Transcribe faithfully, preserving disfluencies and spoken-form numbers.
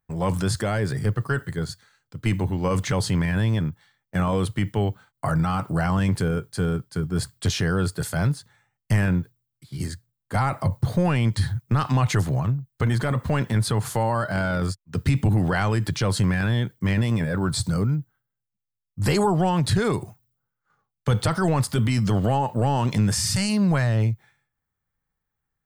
love this guy is a hypocrite, because the people who love Chelsea Manning and, and all those people are not rallying to, to, to this, to Shera's defense. And he's got a point, not much of one, but he's got a point insofar as the people who rallied to Chelsea Manning, Manning and Edward Snowden, they were wrong too. But Tucker wants to be the wrong, wrong in the same way